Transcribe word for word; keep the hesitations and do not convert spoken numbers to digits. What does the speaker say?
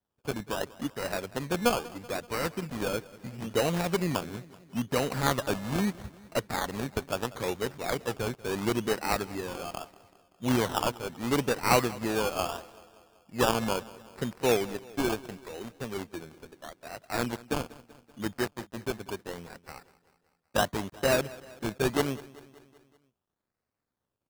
pretty bright future ahead of him, but no, you've got Derek and Diaz, you don't have any money, you don't have a youth academy because of COVID, right? Okay, so a little bit out of your uh, wheelhouse, a little bit out of your uh, realm of control, your sphere of control. You can't really do anything about that. I understand. Logistics is a difficult thing at times. That being said, if they're getting